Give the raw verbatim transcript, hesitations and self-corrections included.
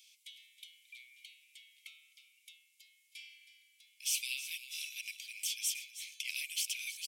Es war einmal eine Prinzessin, die eines Tages